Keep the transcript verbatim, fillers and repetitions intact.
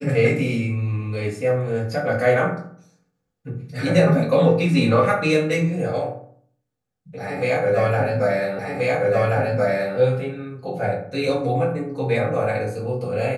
thế thì người xem chắc là cay lắm. Ít nhất phải có một cái gì nó happy ending chứ, hiểu không? Cái cô bé phải đòi lại được, cô bé phải đòi lại được. Ừ thì cũng phải, tuy ông bố mất nhưng cô bé cũng đòi lại được sự vô tội đấy.